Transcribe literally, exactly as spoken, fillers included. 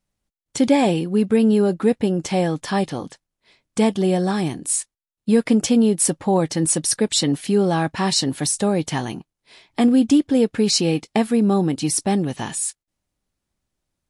Today we bring you a gripping tale titled Deadly Alliance. Your continued support and subscription fuel our passion for storytelling, and we deeply appreciate every moment you spend with us.